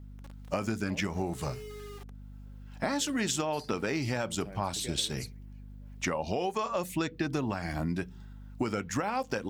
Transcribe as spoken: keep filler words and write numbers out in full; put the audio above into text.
other than Jehovah. As a result of Ahab's apostasy, Jehovah afflicted the land with a drought that